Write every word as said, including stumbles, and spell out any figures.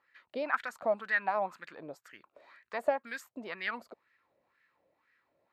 gehen auf das Konto der Nahrungsmittelindustrie. Deshalb müssten die Ernährungs